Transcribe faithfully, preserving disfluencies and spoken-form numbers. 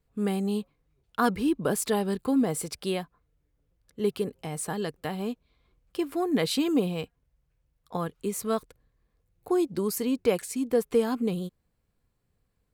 میں نے ابھی بس ڈرائیور کو میسج کیا لیکن ایسا لگتا ہے کہ وہ نشے میں ہے اور اس وقت کوئی دوسری ٹیکسی دستیاب نہیں۔